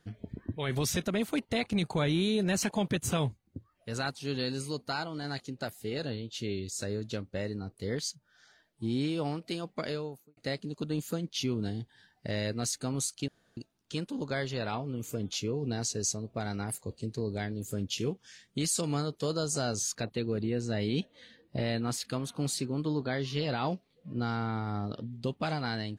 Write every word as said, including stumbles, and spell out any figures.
Bom, e você também foi técnico aí nessa competição. Exato, Júlio. Eles lutaram, né, na quinta-feira, a gente saiu de Ampere na terça. E ontem eu, eu fui técnico do infantil, né? É, nós ficamos quinto, quinto lugar geral no infantil, né? A seleção do Paraná ficou quinto lugar no infantil. E somando todas as categorias aí, é, nós ficamos com o segundo lugar geral na, do Paraná, né?